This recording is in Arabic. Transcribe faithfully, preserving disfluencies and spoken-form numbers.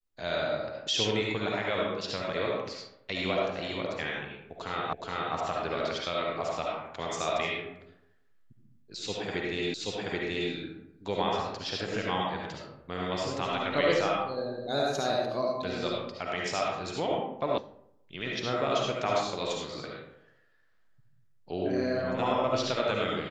آه، شغلي كل حاجة بشتغل في أي وقت، أي وقت أي وقت يعني. ممكن ممكن أفتح دلوقتي أشتغل، أفتح كمان ساعتين، الصبح بالليل الصبح بالليل، جمعة سبت، مش هتفرق معاهم إمتى. المهم بس أنت عندك أربعين طبيعة ساعة. عدد ساعات اه تمام. بالظبط أربعين ساعة في الأسبوع، خلاص. يمين شمال بقى، شوف أنت عاوز تخلصهم إزاي. ومن النوع بقى بشتغل دايما